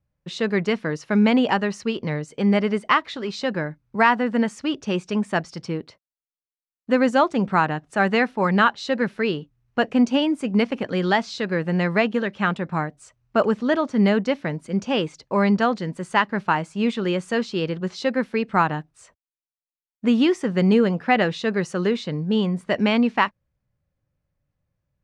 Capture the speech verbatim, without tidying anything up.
Sugar differs from many other sweeteners in that it is actually sugar, rather than a sweet-tasting substitute. The resulting products are therefore not sugar-free, but contain significantly less sugar than their regular counterparts, but with little to no difference in taste or indulgence, a sacrifice usually associated with sugar-free products. The use of the new Incredo sugar solution means that manufacturers